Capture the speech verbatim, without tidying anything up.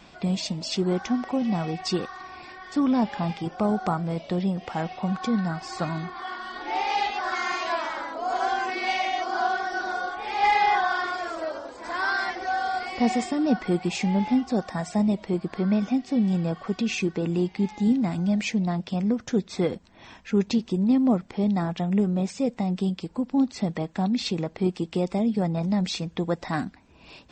Denshin Shiwe Tromko Naweche, Zula Kanki Pau Pame Toring Parkom Tuna Song. Tasasane Pögi Shumul Henzo Tasane Pögi Pömel Henzo Nine Koti Shube Legu Dina Nyamshu Nanken Lututsu. Ruti ki nemor Pö Na Ranglu Mese Tangin ki Kupon Tsube Kamishila Pögi Gedar Yone Namshin Tubatang.